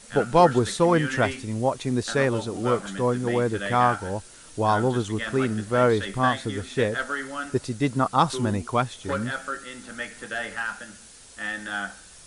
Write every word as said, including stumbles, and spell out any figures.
But Bob was so interested in watching the sailors at work stowing away the cargo while others were cleaning various parts of the ship that he did not ask many questions. Put effort in to make today happen, and uh,